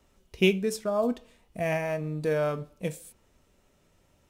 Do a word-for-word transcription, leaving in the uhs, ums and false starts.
take this route, and uh, if